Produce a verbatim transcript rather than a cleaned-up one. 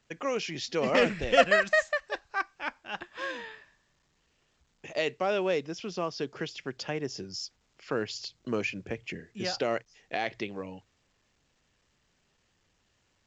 the grocery store, aren't they? And by the way, this was also Christopher Titus's first motion picture, his yeah. star acting role.